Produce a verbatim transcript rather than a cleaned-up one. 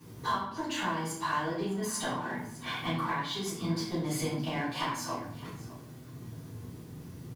Popla tries piloting the star and crashes into the missing air castle.